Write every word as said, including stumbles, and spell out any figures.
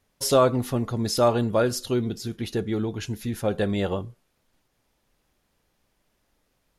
Aussagen von Kommissarin Wallström bezüglich der biologischen Vielfalt der Meere.